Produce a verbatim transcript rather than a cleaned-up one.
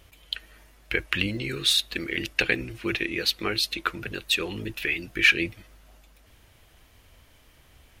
Bei Plinius dem Älteren wurde erstmals die Kombination mit Wein beschrieben.